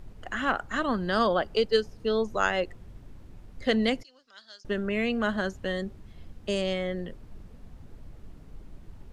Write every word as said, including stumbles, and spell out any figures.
I I don't know, like, it just feels like connecting with my husband, marrying my husband, and